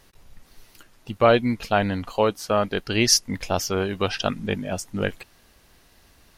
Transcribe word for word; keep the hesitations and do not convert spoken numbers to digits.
Die beiden kleinen Kreuzer der Dresden-Klasse überstanden den Ersten Weltkrieg.